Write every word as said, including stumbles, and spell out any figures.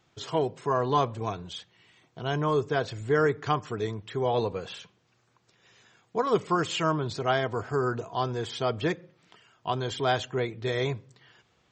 hope for our loved ones. And I know that that's very comforting to all of us. One of the first sermons that I ever heard on this subject, on this last great day,